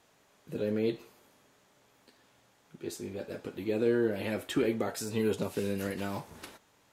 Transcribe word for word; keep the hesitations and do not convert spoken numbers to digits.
that I made. Basically got that put together. I have two egg boxes in here. There's nothing in right now.